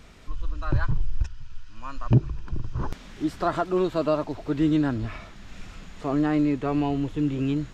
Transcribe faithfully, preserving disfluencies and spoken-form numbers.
Sebentar ya. Mantap. Istirahat dulu saudaraku, kedinginannya. Soalnya ini udah mau musim dingin.